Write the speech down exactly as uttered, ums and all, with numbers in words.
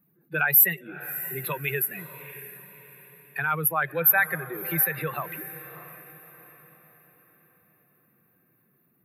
that I sent you. And he told me his name. And I was like, what's that going to do? He said, he'll help you.